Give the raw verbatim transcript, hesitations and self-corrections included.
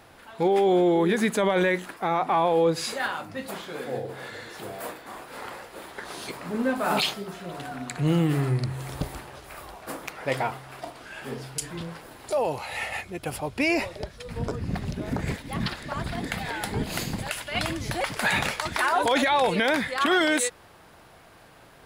Oh, hier sieht es aber lecker aus. Ja, bitteschön. Oh, wunderbar. Mmh. Lecker. So, netter V P. Euch auch, ne? Ja. Tschüss.